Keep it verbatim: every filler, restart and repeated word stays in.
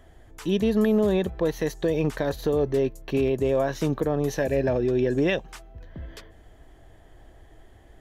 y disminuir pues esto en caso de que deba sincronizar el audio y el video.